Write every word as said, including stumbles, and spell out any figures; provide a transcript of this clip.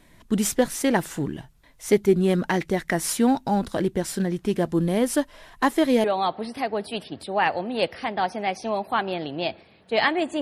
pour disperser la foule. Cette énième altercation entre les personnalités gabonaises a fait réagir.